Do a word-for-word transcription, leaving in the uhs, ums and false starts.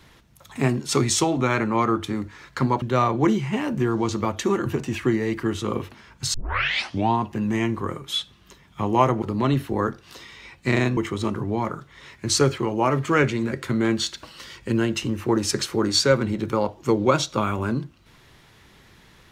And so he sold that in order to come up. And, uh, what he had there was about two hundred fifty-three acres of swamp and mangroves, a lot of the money for it, and which was underwater. And so through a lot of dredging that commenced in nineteen forty-six forty-seven, he developed the West Island,